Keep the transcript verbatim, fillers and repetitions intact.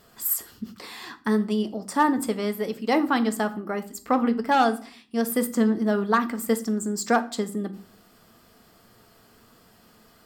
And the alternative is that if you don't find yourself in growth, it's probably because your system, you know, lack of systems and structures in the